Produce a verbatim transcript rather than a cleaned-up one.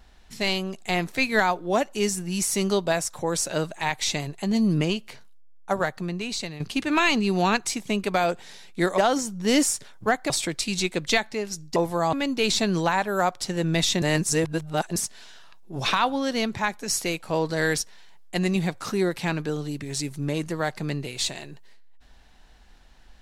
thing and figure out what is the single best course of action, and then make a recommendation. And keep in mind, you want to think about your, does this rec- strategic objectives, overall recommendation ladder up to the mission, and how will it impact the stakeholders? And then you have clear accountability because you've made the recommendation.